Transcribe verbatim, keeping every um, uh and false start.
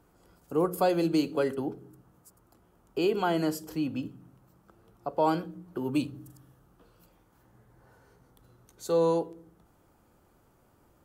root five will be equal to a minus three b upon two b. So